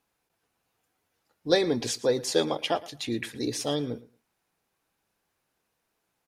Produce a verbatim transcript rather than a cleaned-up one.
Lehman displayed so much aptitude for the assignment.